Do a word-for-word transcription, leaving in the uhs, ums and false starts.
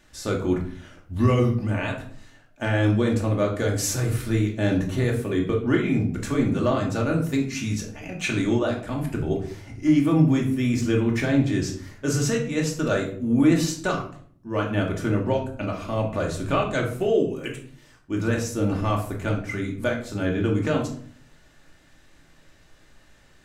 so-called roadmap and went on about going safely and carefully, but reading between the lines, I don't think she's actually all that comfortable, even with these little changes. As I said yesterday, we're stuck right now between a rock and a hard place. We can't go forward with less than half the country vaccinated, and we can't